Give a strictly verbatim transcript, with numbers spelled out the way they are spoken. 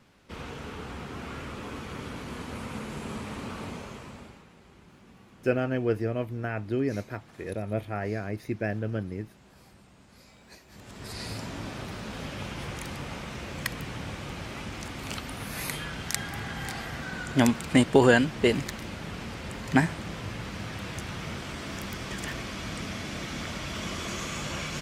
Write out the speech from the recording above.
Dyna newyddion ofnadwy yn y papur am y rhai aeth i ben y mynydd. Nhóm này bố huyền bên nè